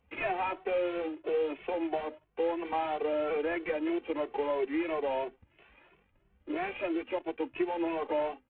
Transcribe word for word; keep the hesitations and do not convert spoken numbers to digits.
Igen, hát ö, ö, szombaton már ö, reggel nyolc órakor, ahogy én oda versenyző csapatok kivonulnak a